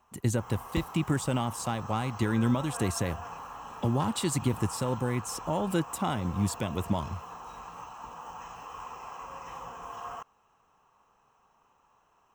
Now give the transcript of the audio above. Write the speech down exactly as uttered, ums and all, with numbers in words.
is up to fifty percent off site-wide during their Mother's Day sale. A watch is a gift that celebrates all the time you spent with Mom.